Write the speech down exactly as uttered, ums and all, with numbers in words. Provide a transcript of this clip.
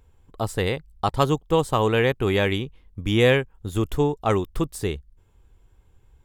আছে আঠাযুক্ত চাউলেৰে তৈয়াৰী বিয়েৰ, জুথো আৰু থুট্চে।